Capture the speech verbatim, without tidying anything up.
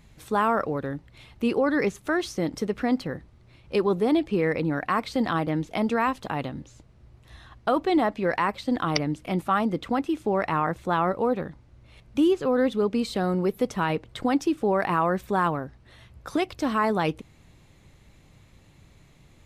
Flower order. The order is first sent to the printer. It will then appear in your action items and draft items. Open up your action items and find the twenty-four hour flower order. These orders will be shown with the type twenty-four hour flower. Click to highlight